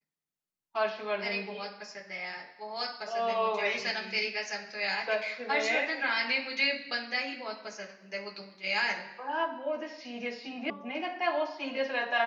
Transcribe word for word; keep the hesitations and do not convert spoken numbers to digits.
अरे हर्षवर्धन की। बहुत पसंद है यार, बहुत पसंद है ओ मुझे वो सनम भाई, तेरी कसम तो यार। सच में। हर्षवर्धन राणे मुझे बंदा ही बहुत पसंद है वो तो मुझे यार। बड़ा वो जो सीरियस सीरियस नहीं लगता है, वो सीरियस रहता